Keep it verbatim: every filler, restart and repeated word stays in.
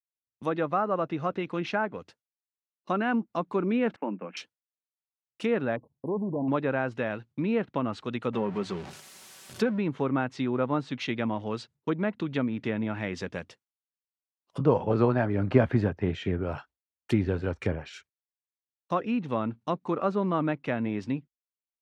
Vagy a vállalati hatékonyságot? Ha nem, akkor miért fontos? Kérlek, röviden magyarázd el, miért panaszkodik a dolgozó. Több információra van szükségem ahhoz, hogy meg tudjam ítélni a helyzetet. A dolgozó nem jön ki a fizetéséből. Tízezret keres. Ha így van, akkor azonnal meg kell nézni,